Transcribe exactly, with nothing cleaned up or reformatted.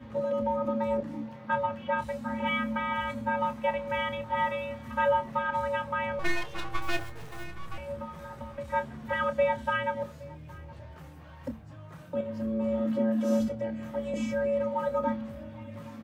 I love shopping for handbags. I love getting mani-pedis. I love bottling up my emotions. Because that would be a sign of... Wait, is it more characteristic there? Are you sure you don't want to go back?